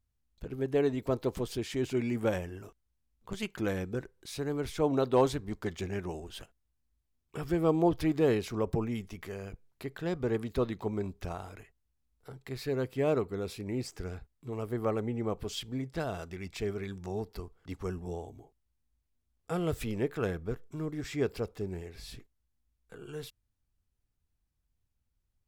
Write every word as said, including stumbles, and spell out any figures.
per vedere di quanto fosse sceso il livello. Così Kleber se ne versò una dose più che generosa. Aveva molte idee sulla politica che Kleber evitò di commentare, anche se era chiaro che la sinistra non aveva la minima possibilità di ricevere il voto di quell'uomo. Alla fine Kleber non riuscì a trattenersi. Le